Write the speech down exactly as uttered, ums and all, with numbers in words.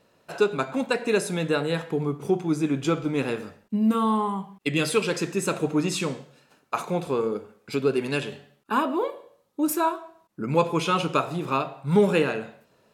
Startup m'a contacté la semaine dernière pour me proposer le job de mes rêves. Non. Et bien sûr, j'ai accepté sa proposition. Par contre, euh, je dois déménager. Ah bon? Où ça? Le mois prochain, je pars vivre à Montréal.